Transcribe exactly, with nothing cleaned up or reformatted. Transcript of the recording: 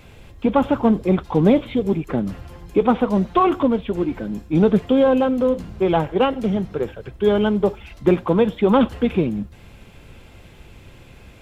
¿Qué pasa con el comercio curicano? ¿Qué pasa con todo el comercio curicano? Y no te estoy hablando de las grandes empresas, te estoy hablando del comercio más pequeño.